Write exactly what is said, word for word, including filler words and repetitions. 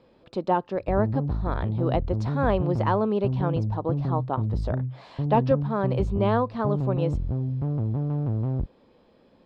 to Doctor Erica Pan, who at the time was Alameda County's public health officer. Doctor Pan is now California's